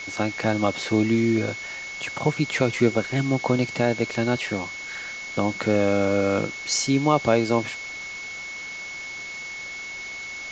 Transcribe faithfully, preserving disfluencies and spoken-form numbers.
dans un calme absolu. euh, Tu profites, tu vois, tu es vraiment connecté avec la nature. Donc, euh, si moi, par exemple,